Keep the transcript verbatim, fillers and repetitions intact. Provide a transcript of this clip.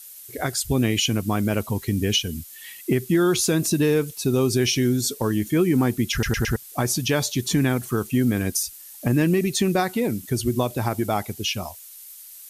explanation of my medical condition. If you're sensitive to those issues or you feel you might be triggered, I suggest you tune out for a few minutes and then maybe tune back in because we'd love to have you back at the show.